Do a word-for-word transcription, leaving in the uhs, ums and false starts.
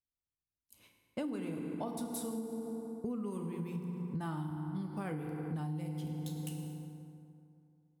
E nwere ọtụtụ ụlọ oriri na nkwari na Lekki.